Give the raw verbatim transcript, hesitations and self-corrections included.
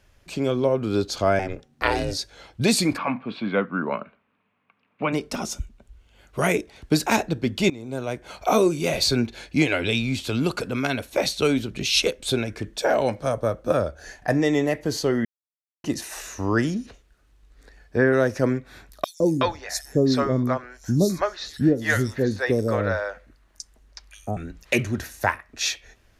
A lot of the time as this encompasses everyone, when it doesn't, right? Because at the beginning they're like, oh yes, and you know, they used to look at the manifestos of the ships and they could tell and blah blah blah. And then in episode, I think it's three, they're like, um, oh, oh yes, so, so um, um, most, most yeah, you know, they've, they've got, got a, um, Edward Thatch